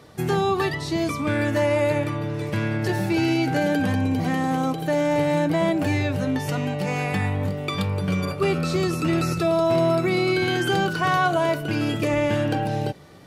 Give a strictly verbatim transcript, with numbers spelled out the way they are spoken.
The witches were there to feed them and help them and give them some care. Witches knew stories of how life began.